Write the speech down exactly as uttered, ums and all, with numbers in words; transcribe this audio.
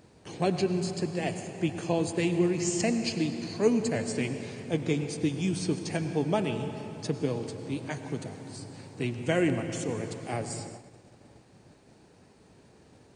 bludgeoned to death because they were essentially protesting against the use of temple money to build the aqueducts. They very much saw it as